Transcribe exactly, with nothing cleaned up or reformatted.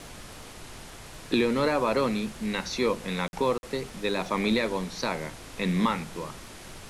Leonora Baroni nació en la corte de la familia Gonzaga, en Mantua.